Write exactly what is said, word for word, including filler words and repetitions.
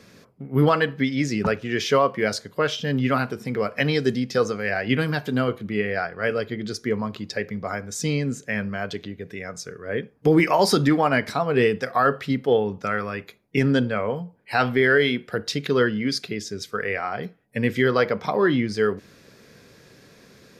We want it to be easy. Like you just show up, you ask a question. You don't have to think about any of the details of A I. You don't even have to know it could be A I, right? Like it could just be a monkey typing behind the scenes and magic, you get the answer, right? But we also do want to accommodate, there are people that are like in the know, have very particular use cases for A I. And if you're like a power user,